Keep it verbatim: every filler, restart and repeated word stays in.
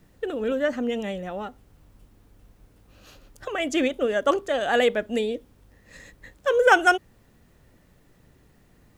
หนูไม่รู้จะทำยังไงแล้วอะทำไมชีวิตหนูจะต้องเจออะไรแบบนี้ซ้ำๆ